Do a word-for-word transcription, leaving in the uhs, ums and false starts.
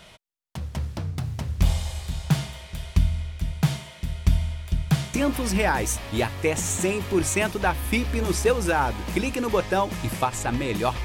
duzentos reais e até cem por cento da F I P no seu usado. Clique no botão e faça a melhor